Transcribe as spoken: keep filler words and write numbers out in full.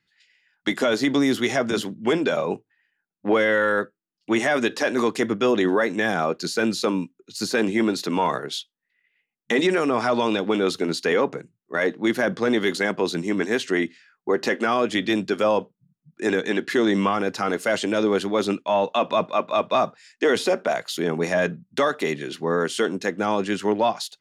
because he believes we have this window where we have the technical capability right now to send some to send humans to Mars. And you don't know how long that window is going to stay open, right? We've had plenty of examples in human history where technology didn't develop in a, in a purely monotonic fashion. In other words, it wasn't all up, up, up, up, up. There are setbacks. You know, we had dark ages where certain technologies were lost.